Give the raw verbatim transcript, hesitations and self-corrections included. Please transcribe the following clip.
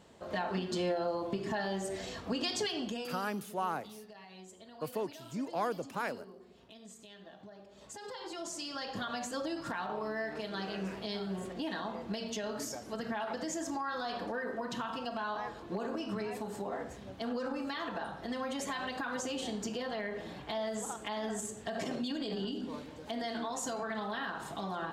that we do, because we get to engage. Time flies. With you guys in a way but folks, you are the pilot. In stand-up, like sometimes you'll see like comics, they'll do crowd work and like and, and you know make jokes with the crowd, but this is more like we're we're talking about what are we grateful for and what are we mad about, and then we're just having a conversation together as as a community, and then also we're gonna laugh a lot.